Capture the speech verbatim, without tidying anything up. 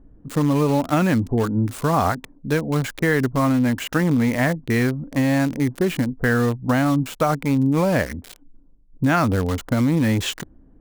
from a little unimportant frock that was carried upon an extremely active and efficient pair of brown stocking legs. Now there was coming a